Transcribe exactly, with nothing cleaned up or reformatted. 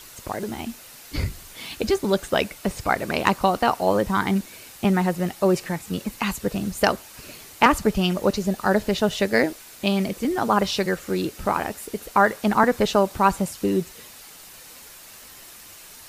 Spartame. It just looks like aspartame. I call it that all the time, and my husband always corrects me. It's aspartame. So aspartame, which is an artificial sugar, and it's in a lot of sugar-free products. It's art in artificial processed foods